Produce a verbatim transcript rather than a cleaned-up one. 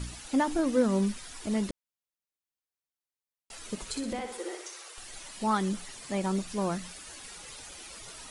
An upper room in a with two beds in it, one laid on the floor.